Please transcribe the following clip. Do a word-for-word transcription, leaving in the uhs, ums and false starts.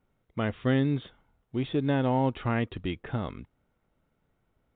My friends, we should not all try to become